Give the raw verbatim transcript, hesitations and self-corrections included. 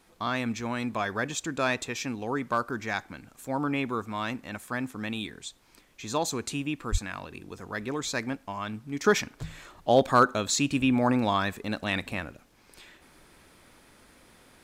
I am joined by registered dietitian Lori Barker Jackman, a former neighbor of mine and a friend for many years. She's also a T V personality with a regular segment on nutrition, all part of C T V Morning Live in Atlantic Canada.